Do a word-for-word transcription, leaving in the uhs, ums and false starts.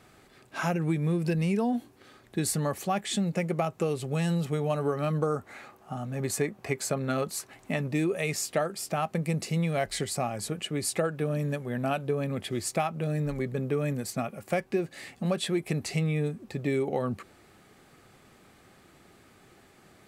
How did we move the needle? Do some reflection, think about those wins we want to remember, uh, maybe say, take some notes, and do a start, stop, and continue exercise. What should we start doing that we're not doing? What should we stop doing that we've been doing that's not effective? And what should we continue to do or improve?